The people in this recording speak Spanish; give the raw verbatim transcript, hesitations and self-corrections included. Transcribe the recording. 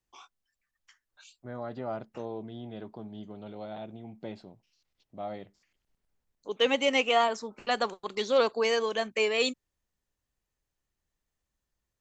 Me voy a llevar todo mi dinero conmigo, no le voy a dar ni un peso. Va a ver. Usted me tiene que dar su plata porque yo lo cuidé durante veinte